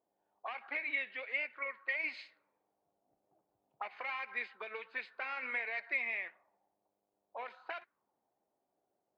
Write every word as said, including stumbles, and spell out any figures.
और फिर ये जो एक करोड़ तेईस अफराद इस बलूचिस्तान में रहते हैं और सब